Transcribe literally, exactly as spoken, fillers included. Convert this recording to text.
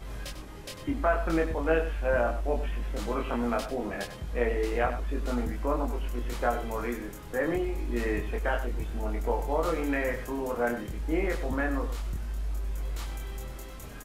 Υπάρχουν πολλές ε, απόψεις που μπορούσαμε να πούμε. Ε, η άποψη των ειδικών, όπως φυσικά γνωρίζετε, Θέμη, ε, σε κάθε επιστημονικό χώρο είναι φλουοργανιστική, επομένως